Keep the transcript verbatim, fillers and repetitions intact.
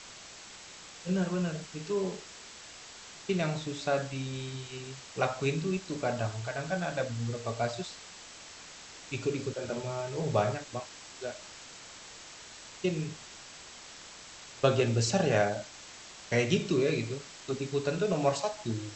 Benar-benar itu mungkin yang susah dilakuin tuh itu kadang. Kadang kan ada beberapa kasus ikut-ikutan teman. Oh banyak bang. Enggak. Mungkin sebagian besar ya kayak gitu ya gitu. Ikut-ikutan tuh nomor satu.